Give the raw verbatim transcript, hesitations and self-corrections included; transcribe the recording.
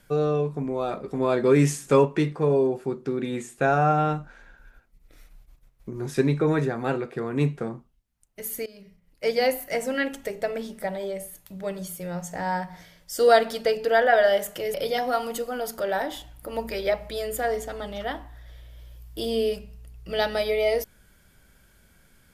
todo como, a- como algo distópico, futurista, no sé ni cómo llamarlo, qué bonito. Sí, ella es, es una arquitecta mexicana y es buenísima, o sea, su arquitectura la verdad es que ella juega mucho con los collages, como que ella piensa de esa manera y la mayoría de